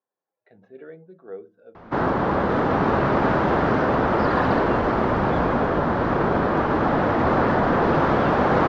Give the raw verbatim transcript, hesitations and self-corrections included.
Considering the growth of the